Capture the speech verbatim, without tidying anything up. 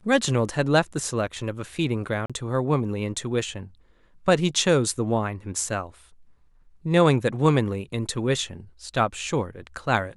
Reginald had left the selection of a feeding ground to her womanly intuition, but he chose the wine himself, knowing that womanly intuition stops short at claret.